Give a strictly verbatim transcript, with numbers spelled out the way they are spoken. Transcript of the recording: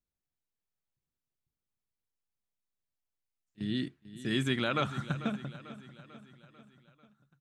Y sí, sí, claro.